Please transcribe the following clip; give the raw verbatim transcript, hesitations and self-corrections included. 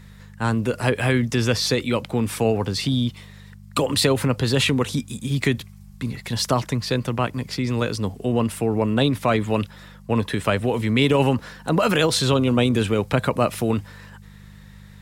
And how how does this set you up going forward? Has he got himself in a position where he he could be a kind of starting centre back next season? Let us know. oh one four one nine five one one oh two five. What have you made of him? And whatever else is on your mind as well, pick up that phone.